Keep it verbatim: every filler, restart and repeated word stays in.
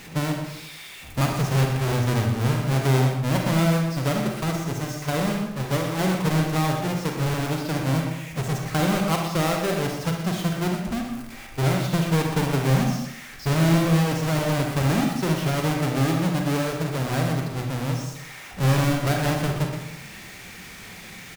macht das halt keinen Sinn. Ne? Also nochmal zusammengefasst, es ist kein, ein Kommentar auf Instagram in Richtung, es ist keine Absage aus taktischen Gründen, ja, Stichwort Konkurrenz, sondern es ist eine Vernunftsentscheidung gewesen, die du ja alleine getroffen hast, äh, weil einfach